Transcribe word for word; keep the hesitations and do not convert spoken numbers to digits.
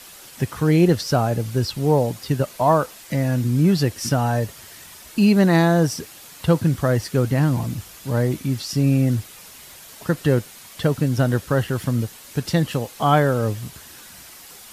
the creative side of this world to the art and music side, even as token price go down, right? You've seen crypto tokens under pressure from the potential ire of